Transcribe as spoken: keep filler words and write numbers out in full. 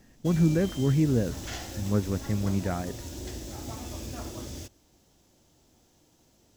one who lived where he lived and was with him when he died.